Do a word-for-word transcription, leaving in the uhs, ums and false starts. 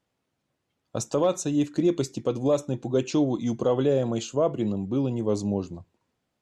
Оставаться ей в крепости, подвластной Пугачеву и управляемой Швабриным, было невозможно.